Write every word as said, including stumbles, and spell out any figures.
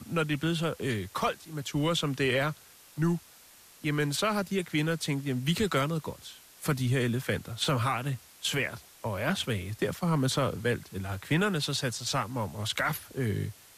når det er blevet så øh, koldt i Matura, som det er nu, jamen så har de her kvinder tænkt, jamen vi kan gøre noget godt for de her elefanter, som har det svært og er svage. Derfor har man så valgt, eller har kvinderne så sat sig sammen om at skaffe øh,